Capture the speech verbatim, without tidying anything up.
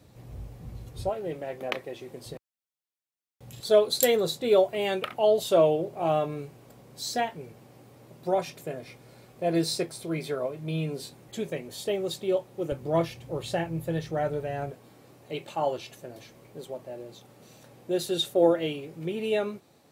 Slightly magnetic, as you can see. So stainless steel and also um, satin, brushed finish. That is six three zero. It means two things. Stainless steel with a brushed or satin finish rather than a polished finish is what that is. This is for a medium